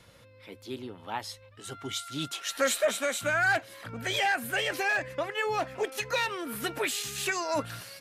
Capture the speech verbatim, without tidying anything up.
Хотели вас запустить. Что, что, что, что? Да я за это в него утюгом запущу!